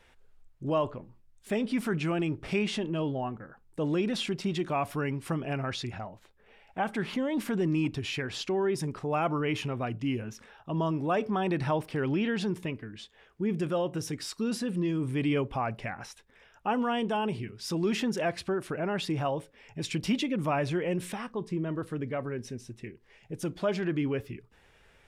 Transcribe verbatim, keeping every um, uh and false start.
Welcome. Thank you for joining Patient No Longer, the latest strategic offering from N R C Health. After hearing for the need to share stories and collaboration of ideas among like-minded healthcare leaders and thinkers, we've developed this exclusive new video podcast. I'm Ryan Donahue, solutions expert for N R C Health and strategic advisor and faculty member for the Governance Institute. It's a pleasure to be with you.